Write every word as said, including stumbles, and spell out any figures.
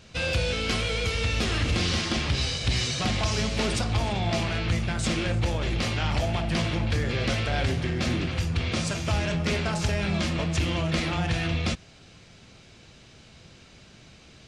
Mä paljon poissa oon, en mitään sille voi. Nää hommat jonkun tehdä täytyy. Sä taidat tietää sen, oot silloin ihainen.